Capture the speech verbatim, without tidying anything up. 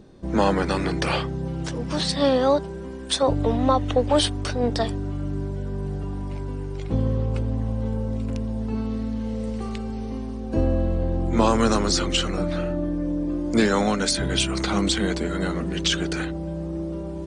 마음에 남는다. 누구세요? 저 엄마 보고 싶은데. 마음에 남은 상처는 네 영혼의 세계죠. 다음 생에도 영향을 미치게 돼.